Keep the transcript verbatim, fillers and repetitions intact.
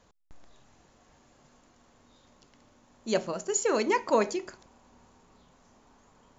я просто сегодня котик